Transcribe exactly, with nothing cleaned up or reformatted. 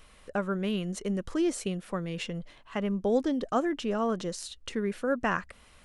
of remains in the Pliocene Formation had emboldened other geologists to refer back